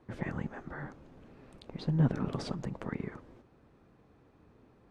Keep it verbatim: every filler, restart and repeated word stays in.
your family member. Here's another little something for you.